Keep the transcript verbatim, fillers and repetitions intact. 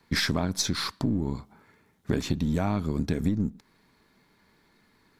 die schwarze Spur, welche die Jahre und der Wind